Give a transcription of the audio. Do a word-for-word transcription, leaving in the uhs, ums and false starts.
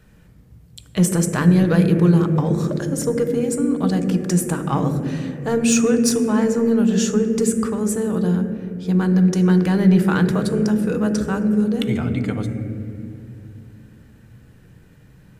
Ist das, Daniel, bei Ebola auch äh, so gewesen oder gibt es da auch ähm, Schuldzuweisungen oder Schulddiskurse oder jemandem, dem man gerne die Verantwortung dafür übertragen würde? Ja, die gab es.